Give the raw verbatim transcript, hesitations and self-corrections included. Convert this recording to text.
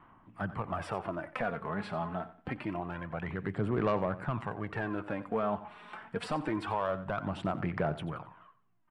I'd put myself in that category, so I'm not picking on anybody here. Because we love our comfort, we tend to think, well, if something's hard, that must not be God's will.